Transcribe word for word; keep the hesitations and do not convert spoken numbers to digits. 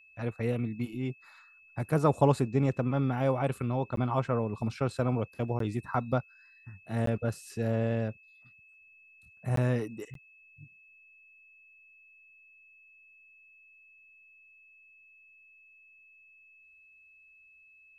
عارف هيعمل بيه ايه هكذا وخلاص، الدنيا تمام معاه، وعارف ان هو كمان عشرة ولا خمستاشر سنة مرتبه هيزيد حبة. آه بس آه آه د-